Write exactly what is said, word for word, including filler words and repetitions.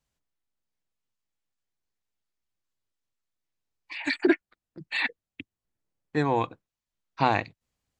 でもはい。